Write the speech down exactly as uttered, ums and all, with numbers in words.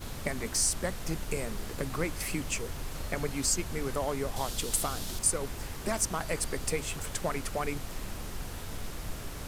and expected end, a great future. And when you seek me with all your heart, you'll find it. So that's my expectation for twenty twenty.